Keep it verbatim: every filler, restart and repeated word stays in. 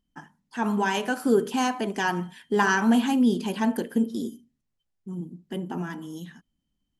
ทำไว้ก็คือแค่เป็นการล้างไม่ให้มีไททันเกิดขึ้นอีก อืม เป็นประมาณนี้ค่ะ